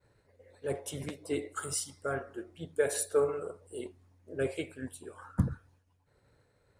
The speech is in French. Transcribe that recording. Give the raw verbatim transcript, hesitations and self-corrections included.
L'activité principale de Pipestone est l'agriculture.